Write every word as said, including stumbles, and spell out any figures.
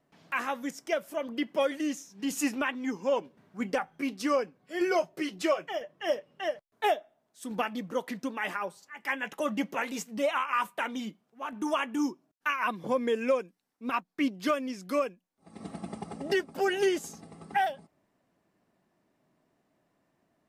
I have escaped from the police. This is my new home with the pigeon. Hello, pigeon. Eh, eh, eh, eh. Somebody broke into my house. I cannot call the police. They are after me. What do I do? I am home alone. My pigeon is gone. The police. Eh.